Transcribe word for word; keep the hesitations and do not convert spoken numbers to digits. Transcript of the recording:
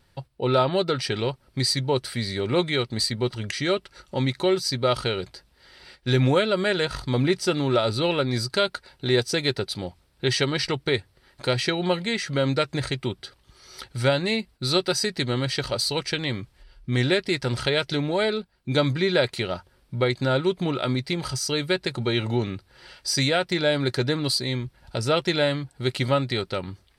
או לעמוד על שלו מסיבות פיזיולוגיות, מסיבות רגשיות או מכל סיבה אחרת. למואל המלך ממליץ לנו לעזור לנזקק לייצג את עצמו, לשמש לו פה, כאשר הוא מרגיש בעמדת נחיתות. ואני זאת עשיתי במשך עשרות שנים. מילאתי את הנחיית למואל גם בלי להכירה, בהתנהלות מול עמיתים חסרי ותק בארגון. סייעתי להם לקדם נושאים, עזרתי להם וכיוונתי אותם.